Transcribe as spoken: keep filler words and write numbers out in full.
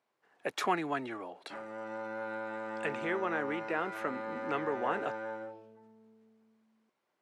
a twenty-one-year-old. And here when I read down from number one,